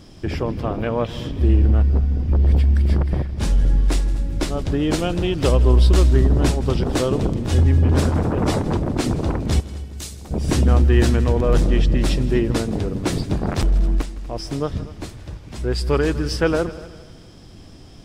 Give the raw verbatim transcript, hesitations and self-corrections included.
beş on tane var değirmen. Küçük küçük. Ha, değirmen değil, daha doğrusu da değirmen odacıkları mı? Bilmediğim bilmiyorum. Sinan değirmeni olarak geçtiği için değirmen diyorum ben. Aslında restore edilseler